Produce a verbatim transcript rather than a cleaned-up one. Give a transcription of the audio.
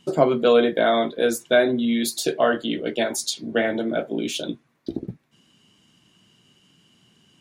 The probability bound is then used to argue against random evolution.